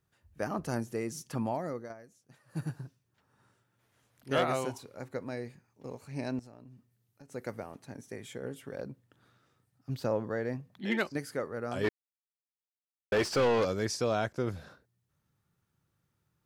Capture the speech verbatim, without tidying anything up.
Valentine's Day's tomorrow, guys. Yeah, I guess that's, I've got my little hands on. That's like a Valentine's Day shirt. It's red. I'm celebrating. You know, Nick's got red on. Are they still are they still active?